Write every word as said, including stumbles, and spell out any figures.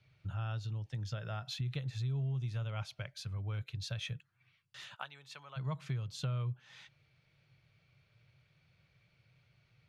has and all things like that. So you're getting to see all these other aspects of a working session. And you're in somewhere like Rockfield. So